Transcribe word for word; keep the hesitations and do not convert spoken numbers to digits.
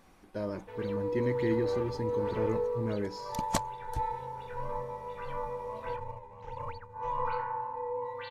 pero mantiene que ellos solo se encontraron una vez.